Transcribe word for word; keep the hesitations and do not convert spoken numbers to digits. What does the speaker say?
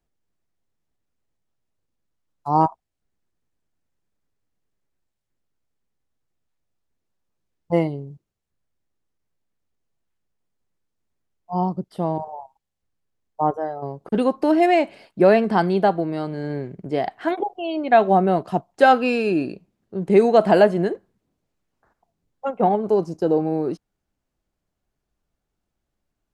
아, 네. 아, 그쵸. 맞아요. 그리고 또 해외 여행 다니다 보면은 이제 한국인이라고 하면 갑자기 대우가 달라지는 그런 경험도 진짜 너무